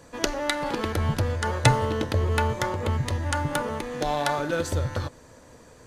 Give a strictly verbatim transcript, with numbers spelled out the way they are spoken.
बालसखा